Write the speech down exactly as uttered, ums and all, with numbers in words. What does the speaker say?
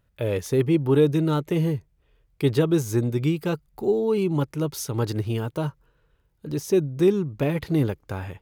ऐसे भी बुरे दिन आते हैं कि जब इस ज़िंदगी का कोई मतलब समझ नहीं आता जिससे दिल बैठने लगता है।